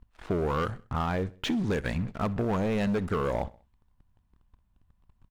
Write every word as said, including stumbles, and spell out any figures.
for I've two living, a boy and a girl.